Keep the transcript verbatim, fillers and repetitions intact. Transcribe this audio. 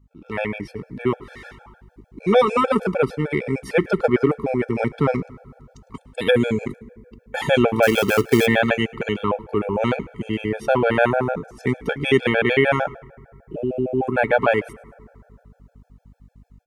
la emisión. Pero no, no la separación, en ciertos capítulos como que te muestran en, en los bailoteos que tenían ahí con los colobones, y esa banana siento que le agregan una capa extra.